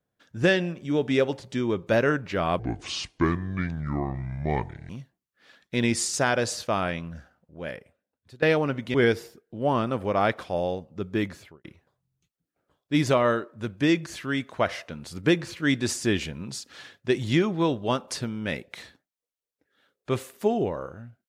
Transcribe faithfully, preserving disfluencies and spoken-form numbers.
then you will be able to do a better job of spending your money in a satisfying way. Today I want to begin with one of what I call the big three. These are the big three questions, the big three decisions that you will want to make before